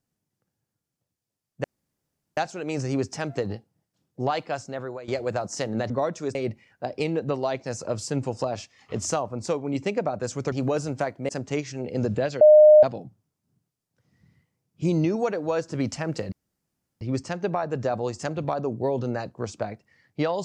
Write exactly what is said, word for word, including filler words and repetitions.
That's what it means that he was tempted like us in every way, yet without sin. And that regard to his made uh, in the likeness of sinful flesh itself. And so when you think about this, with he was in fact made temptation in the desert, the devil. He knew what it was to be tempted. He was tempted by the devil. He's tempted by the world in that respect. He also